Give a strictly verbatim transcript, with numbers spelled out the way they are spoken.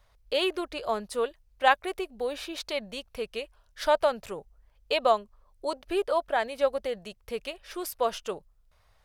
এই দুটি অঞ্চল প্রাকৃতিক বৈশিষ্ট্যের দিক থেকে স্বতন্ত্র এবং উদ্ভিদ ও প্রাণীজগতের দিক থেকে সুস্পষ্ট।